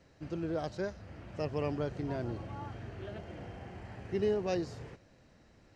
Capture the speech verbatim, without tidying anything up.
আসে তারপর আমরা কিনে আনি কিনে বাইশ